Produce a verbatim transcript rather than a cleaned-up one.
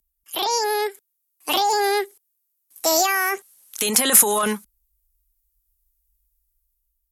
Ring. Ring. Det er jeg. Det er en telefon.